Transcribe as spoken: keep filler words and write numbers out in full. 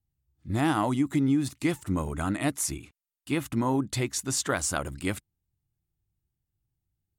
Now you can use gift mode on Etsy. Gift mode takes the stress out of gift